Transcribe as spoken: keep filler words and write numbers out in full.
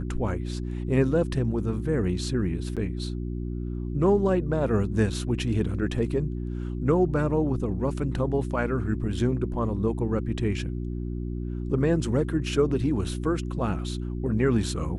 twice, and it left him with a very serious face. No light matter this which he had undertaken, no battle with a rough-and-tumble fighter who presumed upon a local reputation. The man's record showed that he was first class, or nearly so,